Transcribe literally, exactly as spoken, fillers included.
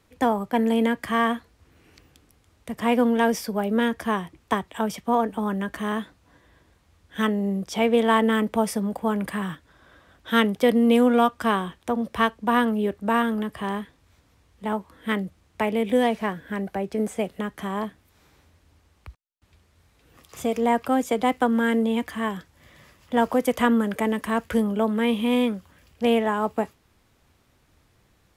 ต่อกันเลยนะคะตะไคร้ของเราสวยมากค่ะตัดเอาเฉพาะอ่อนๆนะคะหั่นใช้เวลานานพอสมควรค่ะหั่นจนนิ้วล็อกค่ะต้องพักบ้างหยุดบ้างนะคะแล้วหั่นไปเรื่อยๆค่ะหั่นไปจนเสร็จนะคะเสร็จแล้วก็จะได้ประมาณนี้ค่ะเราก็จะทำเหมือนกันนะคะผึ่งลมให้แห้งเวลาเอาไป